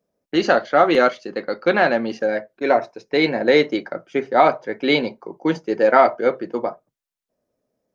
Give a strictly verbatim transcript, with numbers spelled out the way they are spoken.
Lisaks raviarstidega kõnelemisele külastas teine Leedi ka psühhiaatria kliiniku kunstiteraapia õpituba.